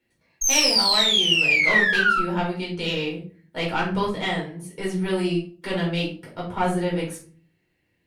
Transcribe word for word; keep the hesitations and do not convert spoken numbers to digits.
"Hey, how are you?" Like, "Oh, thank you, have a good day." Like, on both ends is really gonna make a positive ex